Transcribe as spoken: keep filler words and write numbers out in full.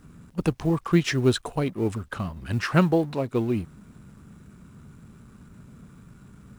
But the poor creature was quite overcome, and trembled like a leaf.